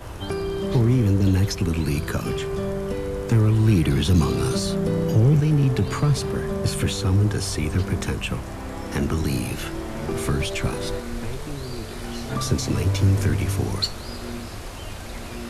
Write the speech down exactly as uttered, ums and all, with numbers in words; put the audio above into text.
or even the next Little League coach. There are leaders among us. All they need to prosper is for someone to see their potential and believe. First Trust. Since nineteen thirty-four.